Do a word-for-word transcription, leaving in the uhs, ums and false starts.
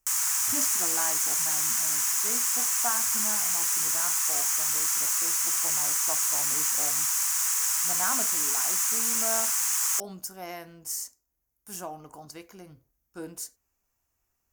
gisteren live op mijn uh, Facebookpagina. En als je me daar volgt, dan weet je dat Facebook voor mij het platform is om met name te livestreamen omtrent persoonlijke ontwikkeling. Punt.